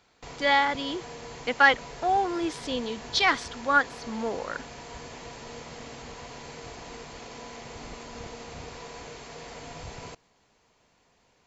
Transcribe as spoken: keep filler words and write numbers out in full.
Daddy, if I'd only seen you just once more.